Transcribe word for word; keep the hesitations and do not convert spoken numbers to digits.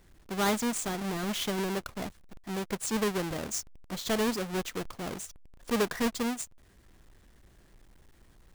The rising sun now shone on the cliff, and they could see the windows, the shutters of which were closed. Through the curtains